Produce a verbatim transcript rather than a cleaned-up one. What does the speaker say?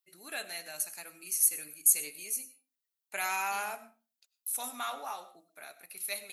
levedura, né, da Saccharomyces cerevisiae, para formar o álcool, para que fermente